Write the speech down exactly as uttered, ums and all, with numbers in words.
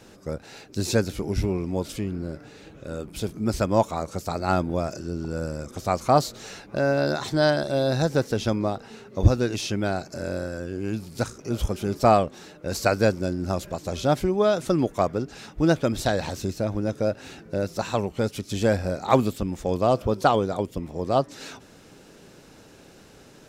تنستهدف الأجور الموظفين مثل مواقع القطاع العام والقطاع الخاص. احنا هذا التجمع او هذا الاجتماع يدخل في اطار استعدادنا لنهار سبعة عشر جانفي، وفي المقابل هناك مساعي حثيثه، هناك تحركات في اتجاه عوده المفاوضات والدعوه الى عوده المفاوضات.